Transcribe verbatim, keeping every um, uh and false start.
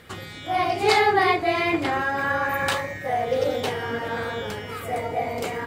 गजवदना